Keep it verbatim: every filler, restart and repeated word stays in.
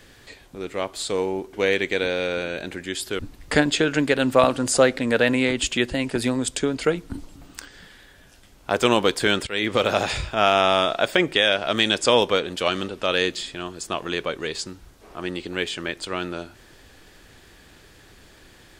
with a drop. So way to get uh, introduced to. Can children get involved in cycling at any age, do you think, as young as two and three? I don't know about two and three, but uh, uh, I think, yeah, I mean, it's all about enjoyment at that age, you know, it's not really about racing. I mean, you can race your mates around the